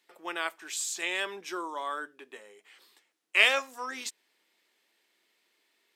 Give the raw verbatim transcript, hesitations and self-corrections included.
went after Sam Gerard today. Every